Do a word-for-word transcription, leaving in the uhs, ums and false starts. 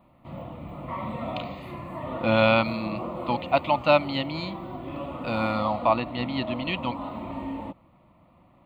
Euh, donc Atlanta, Miami, euh, on parlait de Miami il y a deux minutes, donc